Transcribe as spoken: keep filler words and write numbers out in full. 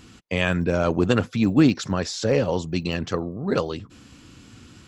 And uh, within a few weeks, my sales began to really